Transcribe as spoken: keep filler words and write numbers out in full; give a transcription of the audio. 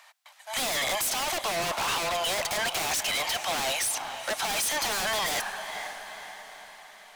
Then install the blower by holding it and the gasket into place. Replace and tighten the nut.